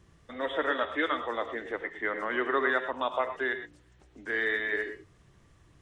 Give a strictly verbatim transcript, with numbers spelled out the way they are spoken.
no se relacionan con la ciencia ficción, ¿no? Yo creo que ya forma parte de,